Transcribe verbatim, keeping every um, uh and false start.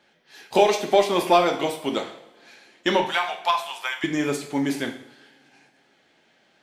Хора ще почнат да славят Господа. Има голяма опасност да е видно и да си помислим: